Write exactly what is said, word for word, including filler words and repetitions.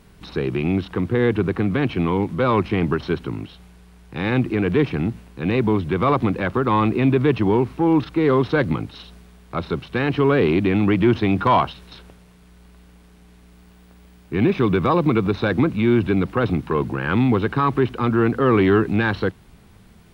savings compared to the conventional bell chamber systems, and in addition enables development effort on individual full-scale segments, a substantial aid in reducing costs. Initial development of the segment used in the present program was accomplished under an earlier NASA